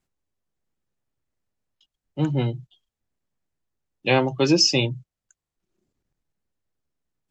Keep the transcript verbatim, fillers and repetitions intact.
Uhum. É uma coisa assim.